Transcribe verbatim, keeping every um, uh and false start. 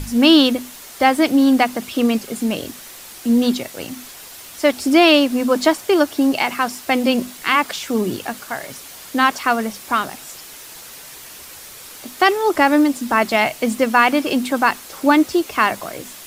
is made doesn't mean that the payment is made immediately. So today, we will just be looking at how spending actually occurs, not how it is promised. The federal government's budget is divided into about twenty categories.